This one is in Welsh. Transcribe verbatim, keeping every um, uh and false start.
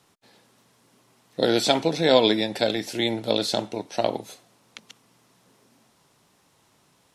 Roedd y sampl rheoli yn cael ei thrin fel y sampl prawf.